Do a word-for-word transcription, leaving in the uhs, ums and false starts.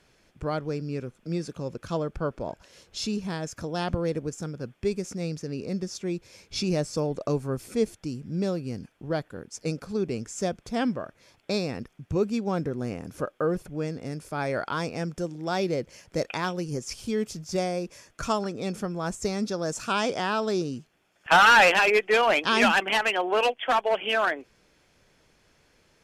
Broadway mu- musical, The Color Purple. She has collaborated with some of the biggest names in the industry. She has sold over fifty million records, including September and Boogie Wonderland for Earth, Wind, and Fire. I am delighted that Allie is here today, calling in from Los Angeles. Hi, Allie. Hi, how you doing? I'm, you know, I'm having a little trouble hearing.